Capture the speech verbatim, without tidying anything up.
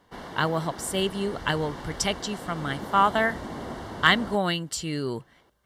I will help save you. I will protect you from my Father. I'm going to